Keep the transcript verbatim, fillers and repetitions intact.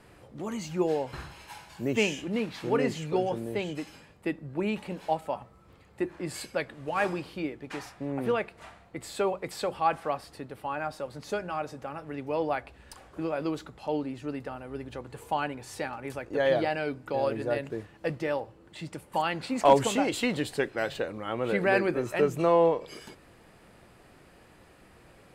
What is your niche? thing? Niche. What niche, is your what is thing that, that we can offer that is like why we're here? Because mm. I feel like it's so it's so hard for us to define ourselves, and certain artists have done it really well. Like, like Lewis Capaldi's really done a really good job of defining a sound. He's like the yeah, piano yeah. god, yeah, exactly. and then Adele. She's defined. She's oh, she that. she just took that shit and ran with she it. She ran like, with there's, it. There's no.